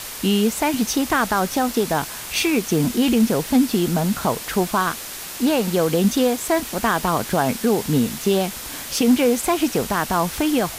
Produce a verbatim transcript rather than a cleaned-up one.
于三十七大道交界的市警一零九分局门口出发，沿友联街三福大道转入闽街，行至三十九大道飞越